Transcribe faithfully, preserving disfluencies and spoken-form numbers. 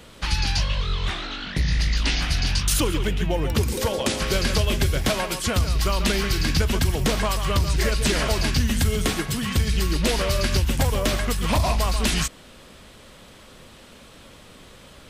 So you think you are a good fella? Then fella, get the hell out of town. Cause I'm made and you're never gonna rep out drown. So get down. All your teasers and your pleasers, you, you wanna, don't wanna, couldn't hop on my sushi.